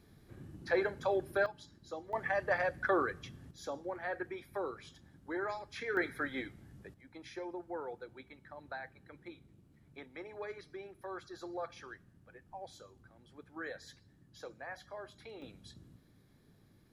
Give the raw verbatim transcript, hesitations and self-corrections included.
Tatum told Phelps, someone had to have courage. Someone had to be first. We're all cheering for you, that you can show the world that we can come back and compete. In many ways, being first is a luxury, but it also comes with risk. So NASCAR's teams